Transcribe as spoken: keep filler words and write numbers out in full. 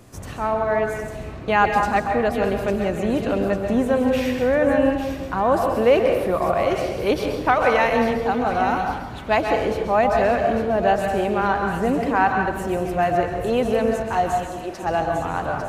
Towers. Ja, total cool, dass man die von hier sieht und mit diesem schönen Ausblick für euch, ich schaue ja in die Kamera, spreche ich heute über das Thema SIM-Karten bzw. eSIMs als digitaler Nomade.